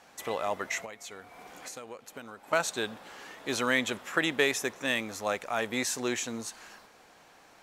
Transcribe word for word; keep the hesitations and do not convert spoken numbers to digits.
Hospital Albert Schweitzer. So what's been requested is a range of pretty basic things like I V solutions,